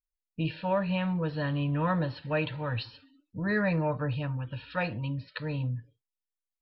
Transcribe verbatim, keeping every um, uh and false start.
Before him was an enormous white horse, rearing over him with a frightening scream.